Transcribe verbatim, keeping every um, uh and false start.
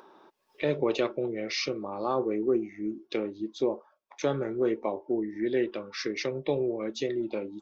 该国家公园是马拉维位于的一座专门为保护鱼类等水生动物而建立的一